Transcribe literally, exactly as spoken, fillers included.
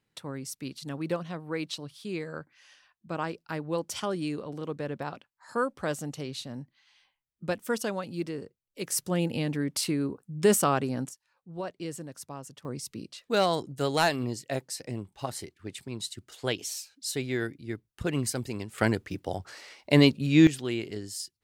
Tory's speech. Now, we don't have Rachel here, but I, I will tell you a little bit about her presentation. But first, I want you to explain, Andrew, to this audience, what is an expository speech? Well, the Latin is ex and posit, which means to place. So you're you're putting something in front of people, and it usually is